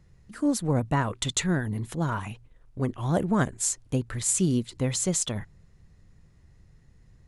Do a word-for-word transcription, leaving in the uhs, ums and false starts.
Eagles were about to turn and fly, when all at once they perceived their sister.